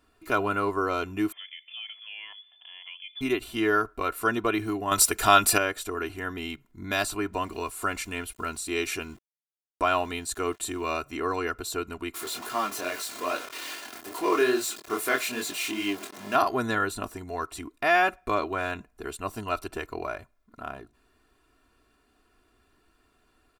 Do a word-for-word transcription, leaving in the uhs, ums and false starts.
I went over a new repeat it here, but for anybody who wants the context or to hear me massively bungle a French name's pronunciation, by all means go to uh, the earlier episode in the week for some context. But the quote is, "Perfection is achieved not when there is nothing more to add, but when there is nothing left to take away." And I